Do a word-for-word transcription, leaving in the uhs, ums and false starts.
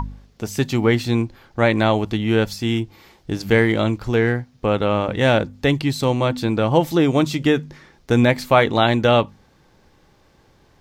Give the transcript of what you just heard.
the situation right now with the U F C is very unclear. But uh, yeah, thank you so much. And uh, hopefully once you get the next fight lined up,